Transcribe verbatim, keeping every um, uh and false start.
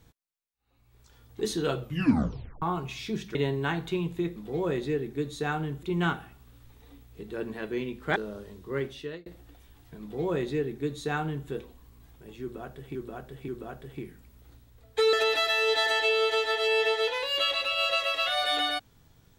This is a beautiful Hans Schuster in nineteen fifty. Boy, is it a good sound in fifty-nine. It doesn't have any cracks, uh, in great shape, and boy, is it a good sounding fiddle, as you're about to hear, about to hear, about to hear.